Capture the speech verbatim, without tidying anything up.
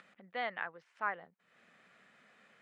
And then I was silent.